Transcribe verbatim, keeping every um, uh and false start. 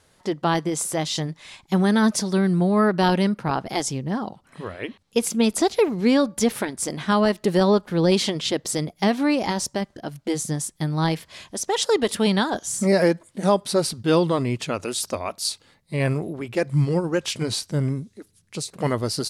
by this session and went on to learn more about improv, as you know. Right. It's made such a real difference in how I've developed relationships in every aspect of business and life, especially between us. Yeah, it helps us build on each other's thoughts, and we get more richness than if just one of us is